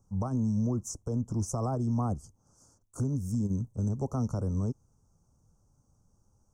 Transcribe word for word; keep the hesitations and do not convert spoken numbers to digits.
bani mulți pentru salarii mari, când vin, în epoca în care noi